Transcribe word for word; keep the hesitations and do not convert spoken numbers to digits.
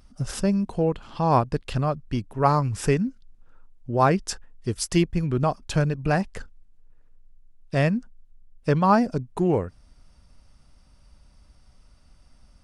A thing called hard that cannot be ground thin, white if steeping will not turn it black. And am I a gourd?